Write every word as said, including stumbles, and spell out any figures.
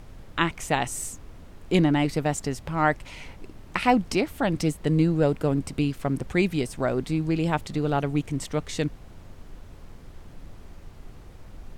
access in and out of Estes Park. How different is the new road going to be from the previous road? Do you really have to do a lot of reconstruction?